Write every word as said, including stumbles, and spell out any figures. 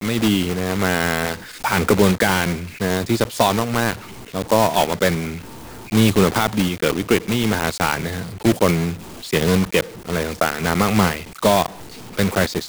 ไม่ดีนะมาผ่านกระบวนการนะที่ซับซ้อนมากๆแล้วก็ออกมาเป็นหนี้คุณภาพดีเกิดวิกฤตหนี้มหาศาลนะฮะผู้คนเสียเงินเก็บอะไรต่างๆนามากมายก็เป็น crisis